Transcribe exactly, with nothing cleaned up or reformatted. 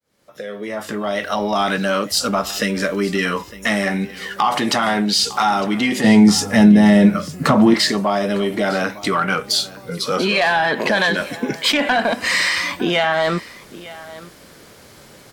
There we have to write a lot of notes about the things that we do, and oftentimes uh, we do things and then a couple weeks go by and then we've got to do our notes and so yeah kind of yeah yeah